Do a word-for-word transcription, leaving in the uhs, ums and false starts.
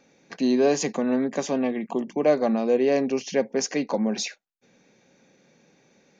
Actividades económicas son agricultura, ganadería, industria, pesca y comercio.